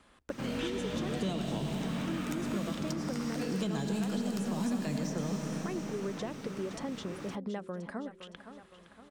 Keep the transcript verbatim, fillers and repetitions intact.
그래갖고 이게 나중에 끝내서 하니까 이제 서로. Frankly rejected the attentions they had never encouraged.